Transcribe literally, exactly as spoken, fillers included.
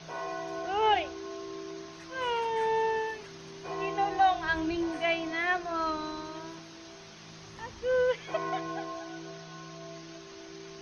Uy! Uy! Kinulong ang minggay na mo. Ako!